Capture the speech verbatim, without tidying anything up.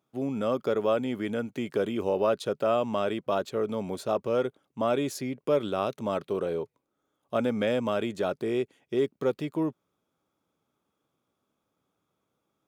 હું ન કરવાની વિનંતી કરી હોવા છતાં મારી પાછળનો મુસાફર મારી સીટ પર લાત મારતો રહ્યો અને મેં મારી જાતે એક પ્રતિકૂળ